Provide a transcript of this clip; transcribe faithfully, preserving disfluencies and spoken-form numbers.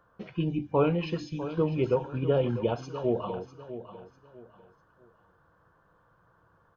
ging die polnische Siedlung jedoch wieder in Jastrow auf.